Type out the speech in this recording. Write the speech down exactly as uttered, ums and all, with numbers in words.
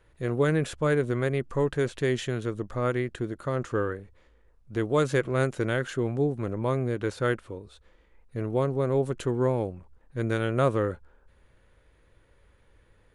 and when, in spite of the many protestations of the party to the contrary, there was at length an actual movement among their disciples, and one went over to Rome, and then another,